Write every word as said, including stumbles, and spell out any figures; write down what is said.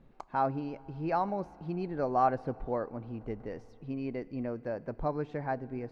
how he he almost he needed a lot of support when he did this. He needed, you know, the the publisher had to be a